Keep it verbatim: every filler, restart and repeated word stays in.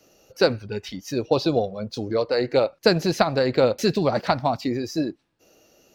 政府的体制或是我们主流的一个政治上的一个制度来看的话，其实是